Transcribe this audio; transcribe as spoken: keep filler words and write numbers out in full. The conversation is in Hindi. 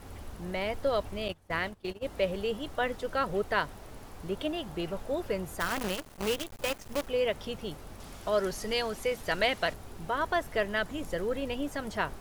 मैं तो अपने एग्ज़ाम के लिए पहले ही पढ़ चुका होता, लेकिन एक बेवकूफ़ इंसान ने मेरी टेक्स्ट बुक ले रखी थी और उसने उसे समय पर वापस करना भी ज़रूरी नहीं समझा।